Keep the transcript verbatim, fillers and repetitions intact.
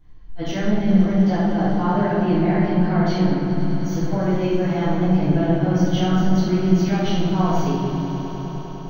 a German immigrant but father of the American cartoon, supported Abraham Lincoln but opposed Johnson's Reconstruction policy.